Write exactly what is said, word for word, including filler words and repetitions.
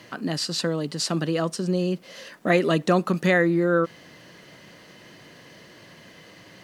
not necessarily to somebody else's need, right? Like, don't compare your